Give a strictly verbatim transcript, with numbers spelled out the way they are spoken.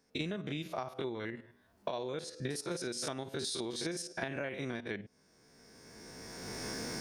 In a brief afterword, Powers discusses some of his sources and writing methods.